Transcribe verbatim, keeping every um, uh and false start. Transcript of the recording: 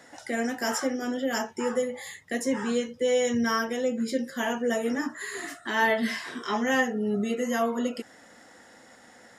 কেননা কাছের মানুষের আত্মীয়দের কাছে বিয়েতে না গেলে ভীষণ খারাপ লাগে না। আর আমরা বিয়েতে যাবো বলে